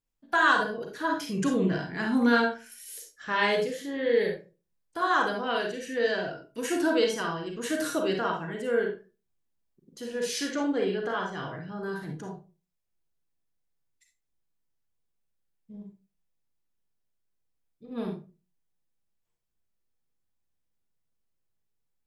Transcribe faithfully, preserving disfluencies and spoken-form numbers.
大的它挺重的，然后呢，还就是大的话就是不是特别小，也不是特别大，反正就是就是适中的一个大小，然后呢很重。嗯嗯。